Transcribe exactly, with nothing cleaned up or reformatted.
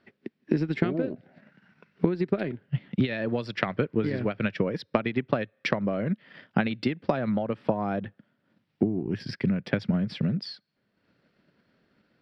Is it the trumpet? Ooh. What was he playing? Yeah, it was a trumpet, was yeah. his weapon of choice, but he did play a trombone, and he did play a modified... Ooh, this is going to test my instruments.